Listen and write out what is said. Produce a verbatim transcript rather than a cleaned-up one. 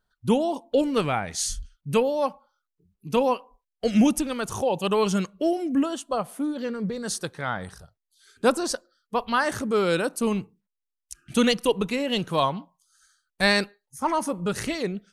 Door onderwijs, door, door ontmoetingen met God, waardoor ze een onblusbaar vuur in hun binnenste krijgen. Dat is wat mij gebeurde toen, toen ik tot bekering kwam. En vanaf het begin